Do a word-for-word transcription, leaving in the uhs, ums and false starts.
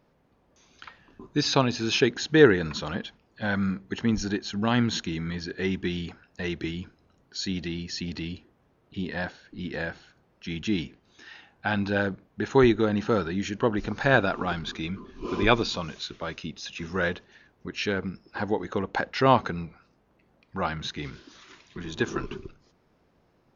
This sonnet is a Shakespearean sonnet, um, which means that its rhyme scheme is A B, A B, C D, C D, E F, E F, G G. And uh, before you go any further, you should probably compare that rhyme scheme with the other sonnets by Keats that you've read, which um, have what we call a Petrarchan rhyme scheme, which is different.